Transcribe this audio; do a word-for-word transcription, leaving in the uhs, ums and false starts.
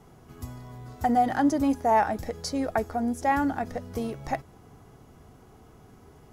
And then underneath there I put two icons down. I put the pe